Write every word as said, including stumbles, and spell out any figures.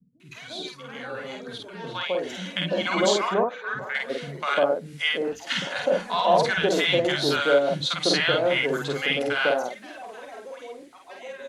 is very complete. And you know, it's not perfect, but it's all it's going to take is uh, some sandpaper to make that